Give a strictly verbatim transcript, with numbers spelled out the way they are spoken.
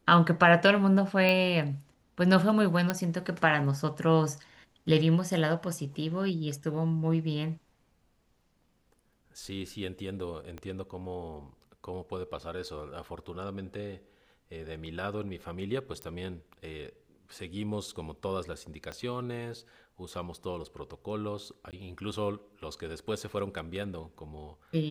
aunque para todo el mundo fue, pues no fue muy bueno, siento que para nosotros le vimos el lado positivo y estuvo muy bien. Sí, sí, entiendo, entiendo cómo, cómo puede pasar eso. Afortunadamente, eh, de mi lado, en mi familia, pues también eh, seguimos como todas las indicaciones, usamos todos los protocolos, hay incluso los que después se fueron cambiando, como